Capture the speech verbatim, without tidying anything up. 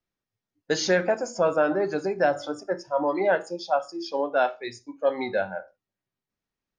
به شرکت سازنده اجازه دسترسی به تمامی عکس‌های شخصی شما در فیسبوک را می‌دهد.